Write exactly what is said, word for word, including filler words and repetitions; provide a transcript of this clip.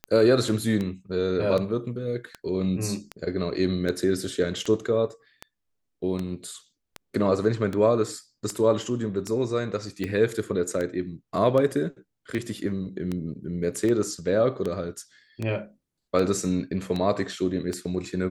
Äh, ja, das ist im Süden, äh, Ja. Baden-Württemberg. Und Mhm. ja, genau, eben Mercedes ist ja in Stuttgart. Und genau, also wenn ich mein duales, das duale Studium wird so sein, dass ich die Hälfte von der Zeit eben arbeite, richtig im, im, im Mercedes-Werk oder halt, Ja. weil das ein Informatikstudium ist, vermutlich in der